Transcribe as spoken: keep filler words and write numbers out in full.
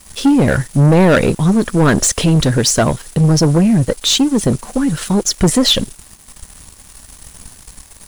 Here, Mary all at once came to herself and was aware that she was in quite a false position.